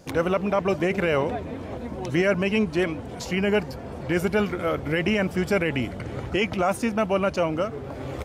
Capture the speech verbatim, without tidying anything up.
Development आप लोग देख रहे हो, we are making Srinagar digital ready and future ready. एक लास्ट चीज़ मैं बोलना चाहूँगा,